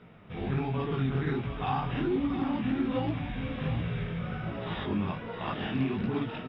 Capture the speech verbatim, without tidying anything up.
ポケモンバトルにかける熱い男の剣ぞ。そんな熱い男に